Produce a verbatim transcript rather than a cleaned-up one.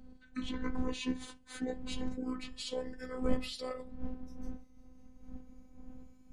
using aggressive flows of words sung in a rap style.